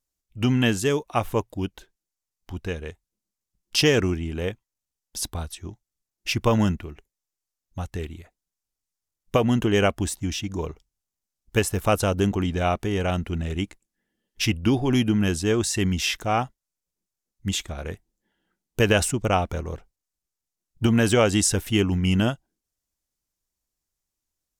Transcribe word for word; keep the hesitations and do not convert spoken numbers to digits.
Dumnezeu a făcut, putere, cerurile, spațiu, și pământul, materie. Pământul era pustiu și gol. Peste fața adâncului de ape era întuneric și Duhul lui Dumnezeu se mișca, mișcare, pe deasupra apelor. Dumnezeu a zis să fie lumină